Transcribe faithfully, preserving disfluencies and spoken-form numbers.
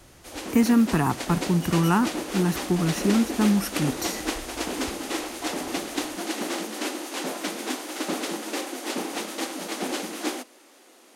És emprat per controlar les poblacions de mosquits.